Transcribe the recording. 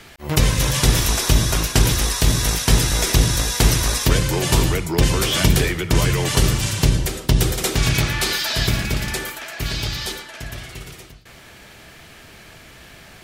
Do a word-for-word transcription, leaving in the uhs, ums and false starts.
Red Rover, Red Rover, send David right over.